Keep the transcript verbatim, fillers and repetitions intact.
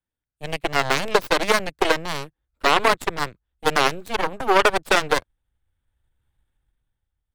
இன்னைக்கு நான் லைன்ல சரியா நிக்கலன்னு காமாட்சி மேம் என்னை அஞ்சு ரவுண்டு ஓட வச்சாங்க.